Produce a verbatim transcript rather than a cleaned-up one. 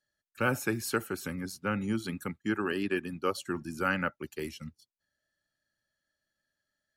Class A surfacing is done using computer-aided industrial design applications.